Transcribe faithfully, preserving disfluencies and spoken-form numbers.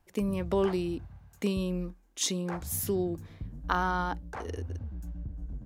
tí neboli tým, čím sú. A